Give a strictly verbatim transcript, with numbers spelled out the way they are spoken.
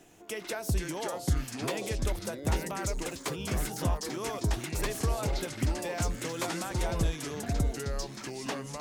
kechasi yo'q. Nega to'xtatasiz, baribir tillisiz oq yo'l. Sefro atla bitta ham to'lanmagani yo'q.